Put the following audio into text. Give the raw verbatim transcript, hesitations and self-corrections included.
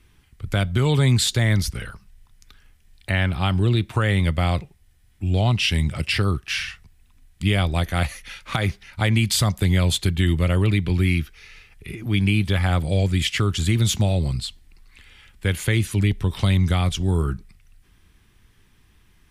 But that building stands there. And I'm really praying about launching a church. Yeah, like I, I, I need something else to do, but I really believe we need to have all these churches, even small ones, that faithfully proclaim God's word.